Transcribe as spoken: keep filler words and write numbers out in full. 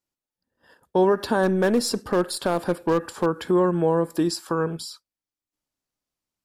Over time, many support staff have worked for two or more of these firms.